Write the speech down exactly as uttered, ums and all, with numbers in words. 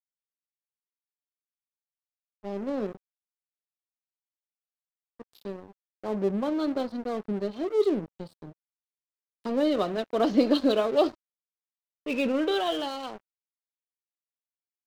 그치. 나 못 만난다는 생각을 근데 해 보진 못했어. 당연히 만날 거라 생각을 하고 되게 룰루랄라